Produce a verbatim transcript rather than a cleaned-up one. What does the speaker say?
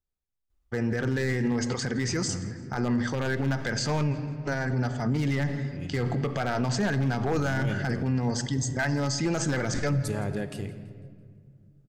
venderle nuestros servicios, a lo mejor a alguna persona, a alguna familia que ocupe para, no sé, alguna boda, algunos quince años y una celebración. Ya, ya que